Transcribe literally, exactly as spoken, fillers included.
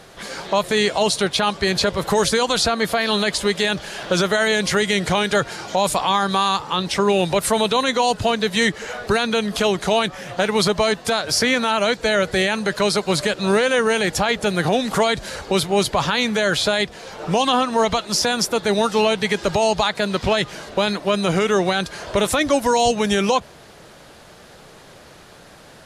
of the Ulster Championship. Of course, the other semi-final next weekend is a very intriguing counter of Armagh and Tyrone. But from a Donegal point of view, Brendan Kilcoyne, it was about uh, seeing that out there at the end, because it was getting really, really tight and the home crowd was, was behind their side. Monaghan were a bit incensed that they weren't allowed to get the ball back into play when, when the hooter went. But I think overall, when you look